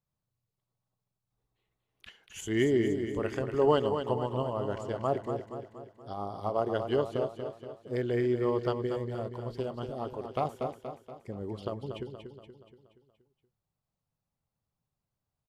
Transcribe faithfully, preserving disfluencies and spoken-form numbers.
Sí, por ejemplo, bueno, cómo no, a García Márquez, a, a Vargas Llosa. He leído también a, ¿cómo se llama? A Cortázar, que me gusta mucho.